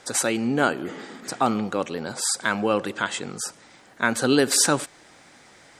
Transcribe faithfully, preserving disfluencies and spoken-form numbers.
to say no to ungodliness and worldly passions, and to live self